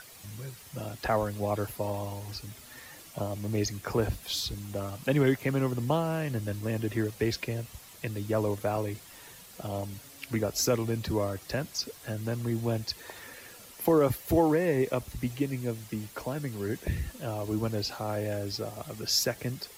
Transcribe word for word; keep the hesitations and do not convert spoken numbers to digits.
with uh, towering waterfalls and um, amazing cliffs. And uh, anyway, we came in over the mine and then landed here at base camp in the Yellow Valley. Um, we got settled into our tents, and then we went for a foray up the beginning of the climbing route. Uh, we went as high as uh, the second